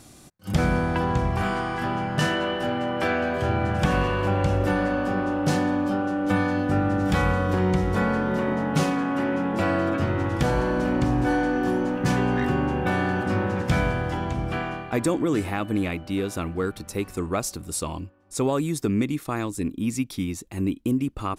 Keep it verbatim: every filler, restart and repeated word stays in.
I don't really have any ideas on where to take the rest of the song, so I'll use the MIDI files in Easy Keys and the indie pop